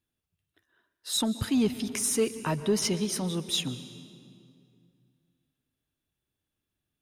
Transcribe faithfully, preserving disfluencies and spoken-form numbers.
Son prix est fixé à deux séries sans option.